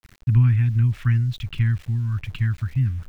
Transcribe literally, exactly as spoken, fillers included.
The boy had no friends to care for or to care for him.